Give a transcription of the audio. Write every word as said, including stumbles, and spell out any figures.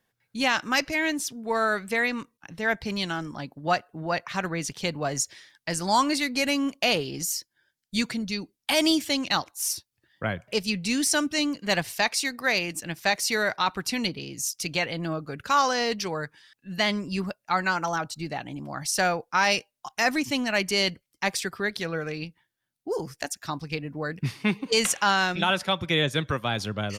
Yeah, my parents were very, their opinion on like what, what, how to raise a kid was, as long as you're getting A's, you can do anything else. Right. If you do something that affects your grades and affects your opportunities to get into a good college, or then you are not allowed to do that anymore. So I, everything that I did extracurricularly, ooh, that's a complicated word, is um not as complicated as improviser, by the